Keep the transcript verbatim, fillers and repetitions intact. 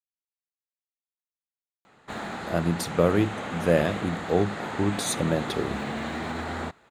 And is buried there in Oakwood Cemetery.